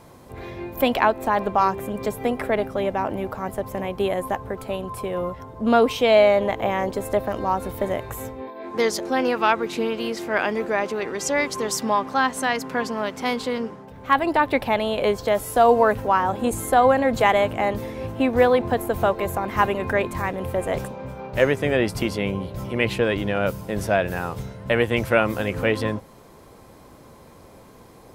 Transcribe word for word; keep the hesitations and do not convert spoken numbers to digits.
Think outside the box and just think critically about new concepts and ideas that pertain to motion and just different laws of physics. There's plenty of opportunities for undergraduate research. There's small class size, personal attention. Having Doctor Kenny is just so worthwhile. He's so energetic and he really puts the focus on having a great time in physics. Everything that he's teaching, he makes sure that you know it inside and out. Everything from an equation